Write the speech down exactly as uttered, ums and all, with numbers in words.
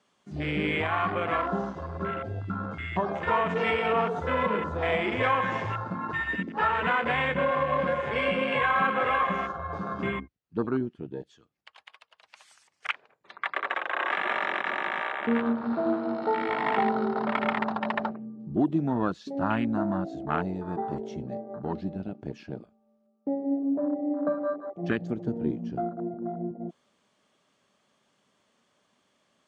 Diabro, odskočilo sunce još, a na nebu diabro. Dobro jutro, deco. Budimo vas tajnama Zmajeve pećine, Božidara Peševa. Četvrta priča.